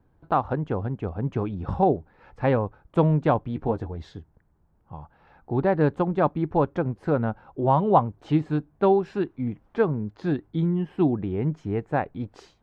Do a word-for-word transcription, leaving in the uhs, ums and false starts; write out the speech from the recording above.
到很久很久很久以后才有宗教逼迫这回事。啊，古代的宗教逼迫政策呢，往往其实都是与政治因素连结在一起。